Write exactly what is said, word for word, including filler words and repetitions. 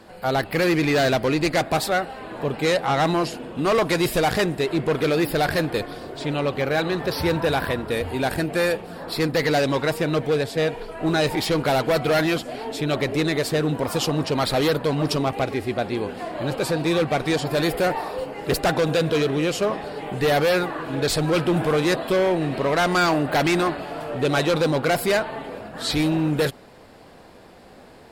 a la credibilidad de la política pasa porque hagamos no lo que dice la gente y porque lo dice la gente, sino lo que realmente siente la gente. Y la gente siente que la democracia no puede ser una decisión cada cuatro años, sino que tiene que ser un proceso mucho más abierto, mucho más participativo. En este sentido, el Partido Socialista está contento y orgulloso de haber desenvuelto un proyecto, un programa, un camino de mayor democracia, sin des-